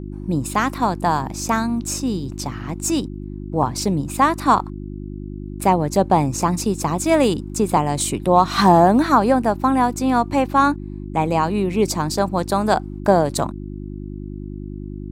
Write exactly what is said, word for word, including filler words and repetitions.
Misato 的香气札记，我是 Misato。 在我这本香气札记里，记载了许多很好用的芳疗精油配方，来疗愈日常生活中的各种